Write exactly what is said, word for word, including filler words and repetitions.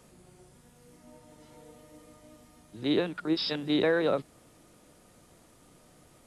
The increase in the area of